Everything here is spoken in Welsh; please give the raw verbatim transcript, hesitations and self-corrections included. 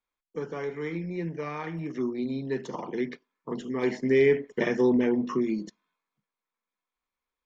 Byddai rheiny yn dda i rywun un Nadolig, ond wnaeth neb feddwl mewn pryd.